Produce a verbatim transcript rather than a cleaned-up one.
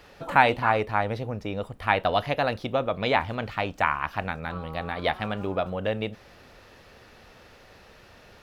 ไทยไทยไทยไม่ใช่คนจีนก็คนไทยแต่ว่าแค่กำลังคิดว่าแบบไม่อยากให้มันไทยจ๋าขนาดนั้นเหมือนกันนะอยากให้มันดูแบบโมเดิร์นนิด